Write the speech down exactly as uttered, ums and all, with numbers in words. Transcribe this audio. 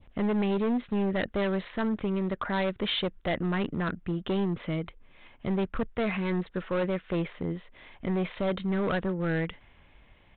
And the maidens knew that there was something in the cry of the ship that might not be gainsaid, and they put their hands before their faces, and they said no other word.